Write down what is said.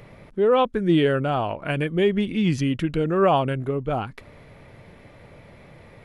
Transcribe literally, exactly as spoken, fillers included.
We're up in the air now, and it may be easy to turn around and go back.